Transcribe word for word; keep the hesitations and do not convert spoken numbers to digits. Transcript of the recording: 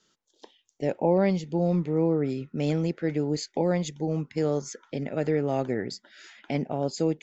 The Orange Boom Brewery mainly produce Orange Boom Pils and other lagers, and also